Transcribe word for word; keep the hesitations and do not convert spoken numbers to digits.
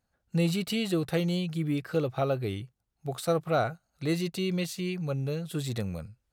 नैजिथि जौथाइनि गिबि खोलोबहालागै बक्सारफ्रा लेजिटिमेसि मोननो जुजिदोंमोन।